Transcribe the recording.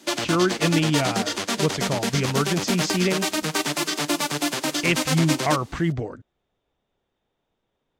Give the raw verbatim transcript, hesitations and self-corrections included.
Jury in the uh, what's it called? The emergency seating. If you are a pre-board.